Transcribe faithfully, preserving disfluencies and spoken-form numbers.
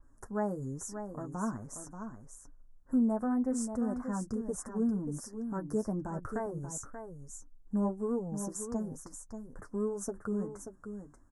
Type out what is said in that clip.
thrace, or vice, who never understood how deepest wounds are given by praise, nor rules of state, but rules of good.